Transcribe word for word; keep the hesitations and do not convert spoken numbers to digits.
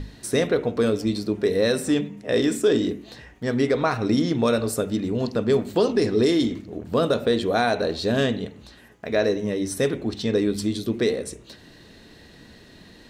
Sempre acompanha os vídeos do P S, é isso aí. Minha amiga Marli, mora no Sanville um, também o Vanderlei, o Vanda Feijoada, a Jane, a galerinha aí sempre curtindo aí os vídeos do P S.